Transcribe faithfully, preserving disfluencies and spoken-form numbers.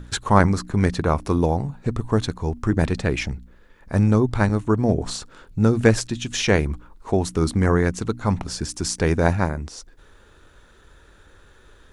This crime was committed after long, hypocritical premeditation, and no pang of remorse, no vestige of shame caused those myriads of accomplices to stay their hands.